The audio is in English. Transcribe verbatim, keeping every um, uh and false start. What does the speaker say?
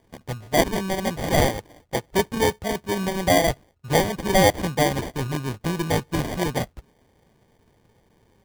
the veteran minimum said that fifty-eight point three million dollars guaranteed action bonus that he was due to make this year that